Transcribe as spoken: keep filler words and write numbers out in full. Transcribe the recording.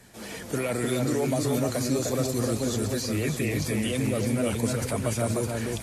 Pero la reunión duró más o menos casi dos horas, tú recuerdas, el presidente, entendiendo algunas de las cosas que están pasando.